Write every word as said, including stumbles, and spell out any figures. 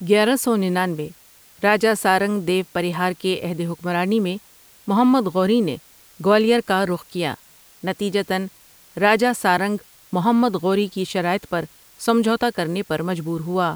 گیارہ سو ننانوے راجہ سارنگ دیو پریہار کے عہد حکمرانی میں محمد غوری نے گوالیار کا رخ کیا نتیجتاً راجہ سارنگ محمد غوری کی شرائط پر سمجھوتہ کرنے پر مجبور ہوا۔